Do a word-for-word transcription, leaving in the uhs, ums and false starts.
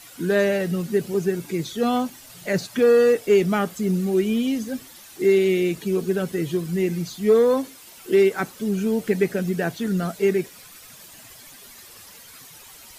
Le, nous avons posé la question, est-ce que et Martine Moïse, et, qui représentait Jovenel Lissio, et a toujours Québec candidature dans l'élection